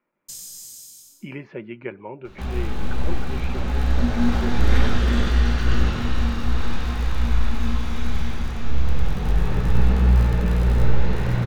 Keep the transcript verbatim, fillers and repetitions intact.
Il essaye également de créer une grande région